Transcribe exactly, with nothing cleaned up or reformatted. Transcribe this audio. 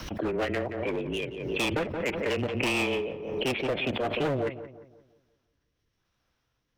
Pues bueno, eh, bien. Y bueno, esperemos que, que esta situación